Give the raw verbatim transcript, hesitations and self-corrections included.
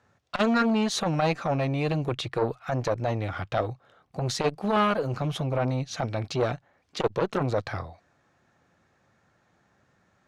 आं आंनि संनाय खावनायनि रोंग'थिखौ आनजाद नायनो हाथाव गंसे गुवार ओंखाम संग्रानि सानदांथिया जोबोद रंजाथाव।